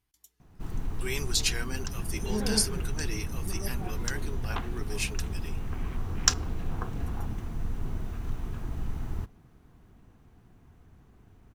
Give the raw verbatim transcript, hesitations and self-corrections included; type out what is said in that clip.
Green was chairman of the Old Testament Committee of the Anglo-American Bible Revision Committee.